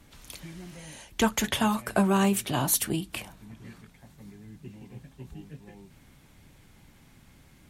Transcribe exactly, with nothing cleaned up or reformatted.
Doctor Clark arrived last week.